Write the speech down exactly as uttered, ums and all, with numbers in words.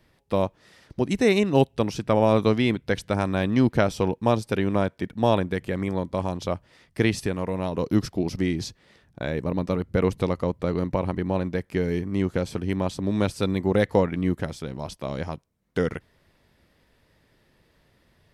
Mutta itse en ottanut sitä, vaan laitoin viimitteeksi tähän näin Newcastle, Manchester United, maalintekijä milloin tahansa, Cristiano Ronaldo yksi kuusi viisi. Ei varmaan tarvitse perustella kautta aikojen parhaimpi maalintekijöitä Newcastle himassa. Mun mielestä sen niinku rekordi Newcastlen vastaan on ihan tör.